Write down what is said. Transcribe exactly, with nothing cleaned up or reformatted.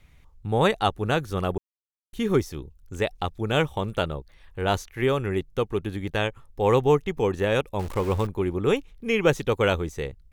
মই আপোনাক জনাবলৈ সুখী হৈছো যে আপোনাৰ সন্তানক ৰাষ্ট্ৰীয় নৃত্য প্ৰতিযোগিতাৰ পৰৱৰ্তী পৰ্যায়ত অংশগ্ৰহণ কৰিবলৈ নিৰ্বাচিত কৰা হৈছে।